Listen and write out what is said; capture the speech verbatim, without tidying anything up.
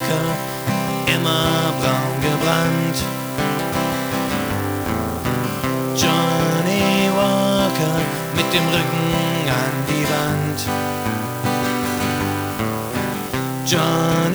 immer braun gebrannt. Johnny Walker mit dem Rücken an die Wand. Johnny